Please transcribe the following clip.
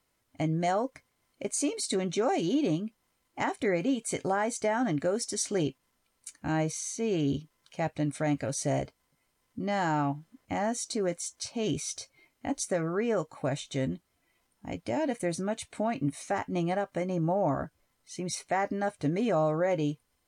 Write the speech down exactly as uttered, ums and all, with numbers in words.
And milk? It seems to enjoy eating. After it eats, it lies down and goes to sleep." "I see," Captain Franco said. "Now, as to its taste, that's the real question. I doubt if there's much point in fattening it up any more. Seems fat enough to me already.